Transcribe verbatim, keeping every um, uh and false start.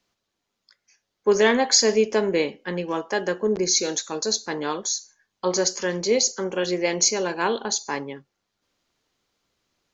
Podran accedir també, en igualtat de condicions que els espanyols, els estrangers amb residència legal a Espanya.